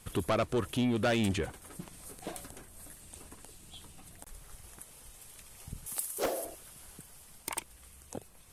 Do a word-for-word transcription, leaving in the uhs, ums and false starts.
para porquinho da Índia.